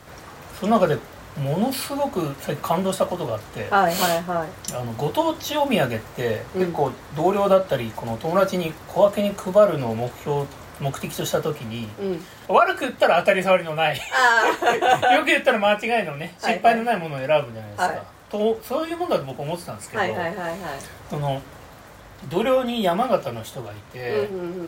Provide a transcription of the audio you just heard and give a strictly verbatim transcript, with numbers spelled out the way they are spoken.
その中でものすごく最近感動したことがあって、はいはいはい、あのご当地お土産って結構同僚だったり、うん、この友達に小分けに配るのを目標目的とした時に、うん、悪く言ったら当たり障りのないよく言ったら間違いのね、はいはい、失敗のないものを選ぶじゃないですか、はい、とそういうものだと僕思ってたんですけど、はいはいはいはい、その同僚に山形の人がいて、うんうんうん、